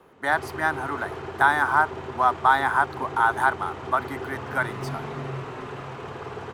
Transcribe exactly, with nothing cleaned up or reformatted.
ब्याट्सम्यानहरूलाई दायाँ हात वा बायाँ हातको आधारमा वर्गीकृत गरिन्छ।